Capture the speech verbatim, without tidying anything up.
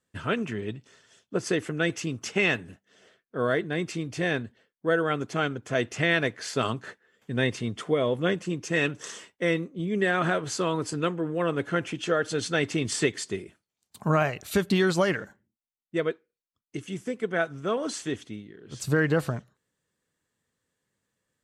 hundred, let's say from nineteen ten, all right, nineteen ten, right around the time the Titanic sunk in nineteen twelve, nineteen ten, and you now have a song that's a number one on the country charts since nineteen sixty. Right, fifty years later. Yeah, but if you think about those fifty years, it's very different.